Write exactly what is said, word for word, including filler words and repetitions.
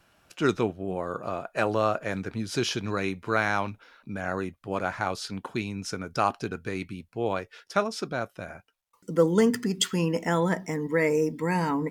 After the war, uh, Ella and the musician Ray Brown married, bought a house in Queens, and adopted a baby boy. Tell us about that. The link between Ella and Ray Brown